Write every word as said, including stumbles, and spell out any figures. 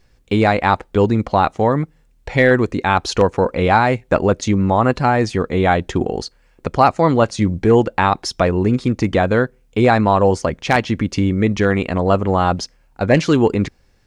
A I app building platform paired with the App Store for A I that lets you monetize your A I tools. The platform lets you build apps by linking together A I models like ChatGPT, Midjourney, and eleven labs. Eventually will integrate